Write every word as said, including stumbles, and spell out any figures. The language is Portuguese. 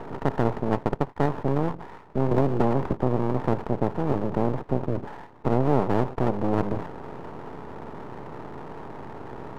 essa cara financeira para ficar acima no grande dólar que todo mundo sabe que já está indo. Então eles têm que preservar esse poder